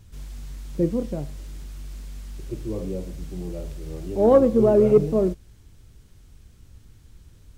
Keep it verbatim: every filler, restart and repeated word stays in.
Sei forzato. Che tu abbia potuto mudarsi? Oh, tu avevi